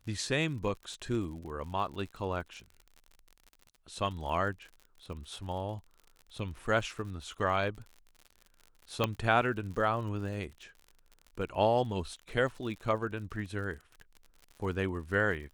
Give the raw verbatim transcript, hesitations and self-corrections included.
These same books, too, were a motley collection, some large, some small, some fresh from the scribe, some tattered and brown with age, but all most carefully covered and preserved, for they were very